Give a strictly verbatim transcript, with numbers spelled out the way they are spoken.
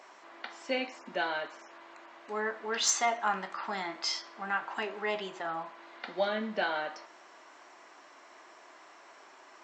Six dots. We're, we're set on the quint. We're not quite ready though. One dot.